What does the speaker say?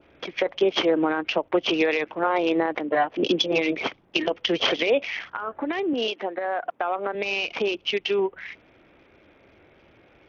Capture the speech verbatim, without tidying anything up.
Kifetke Moran Chokpuchi Yore Kuna tanda engineering ilop tuchire. Kuna ni tanda tawangame se chutu